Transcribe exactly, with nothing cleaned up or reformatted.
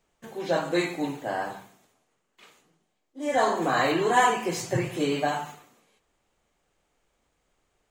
Cosa vuoi contare? L'era ormai l'orario che stricheva.